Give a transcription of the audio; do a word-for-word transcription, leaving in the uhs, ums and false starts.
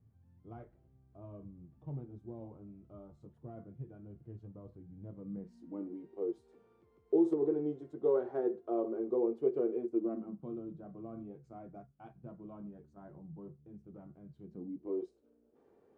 like, um, comment as well, and uh, subscribe and hit that notification bell so you never miss when we post. Also, we're going to need you to go ahead um, and go on Twitter and Instagram and follow Jabulani X I. That's at Jabulani X I on both Instagram and Twitter. We post